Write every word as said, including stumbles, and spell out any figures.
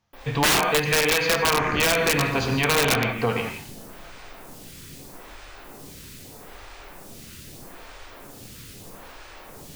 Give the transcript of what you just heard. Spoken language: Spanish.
Etua es la iglesia parroquial de Nuestra Señora de la Victoria.